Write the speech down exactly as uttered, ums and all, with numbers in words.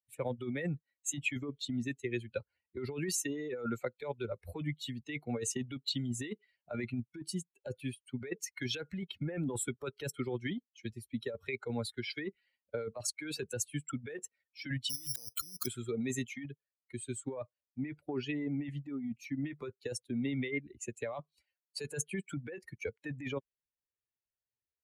différents domaines si tu veux optimiser tes résultats. Et aujourd'hui, c'est le facteur de la productivité qu'on va essayer d'optimiser avec une petite astuce tout bête que j'applique même dans ce podcast aujourd'hui. Je vais t'expliquer après comment est-ce que je fais euh, parce que cette astuce toute bête, je l'utilise dans tout, que ce soit mes études, que ce soit mes projets, mes vidéos YouTube, mes podcasts, mes mails, et cetera. Cette astuce toute bête que tu as peut-être déjà